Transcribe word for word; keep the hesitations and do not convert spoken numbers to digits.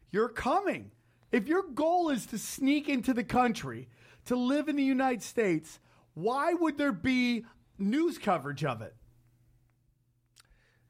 you're coming. If your goal is to sneak into the country, to live in the United States, why would there be news coverage of it?